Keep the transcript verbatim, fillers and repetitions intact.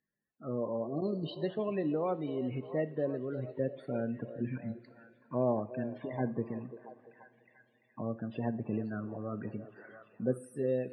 اه اه اه مش ده شغل اللي هو بي- الهتات ده اللي بيقولوا هتات فانت بتلحق انت. اه كان في حد كان اه كان في حد كلمنا عن الموضوع قبل كده. بس